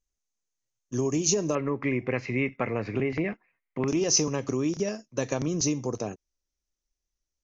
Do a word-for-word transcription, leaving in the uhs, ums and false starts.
L'origen del nucli presidit per l'església podria ser una cruïlla de camins importants.